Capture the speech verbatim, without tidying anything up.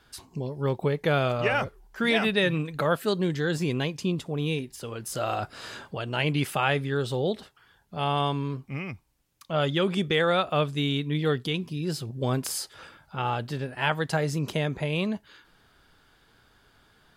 Well, real quick. Uh, yeah. Created yeah. in Garfield, New Jersey in nineteen twenty-eight. So it's, uh, what, ninety-five years old. Um, mm. uh, Yogi Berra of the New York Yankees once uh, did an advertising campaign